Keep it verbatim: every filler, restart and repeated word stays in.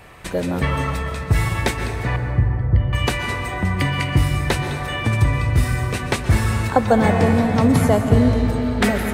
करना। अब बनाते हैं हम सेकंड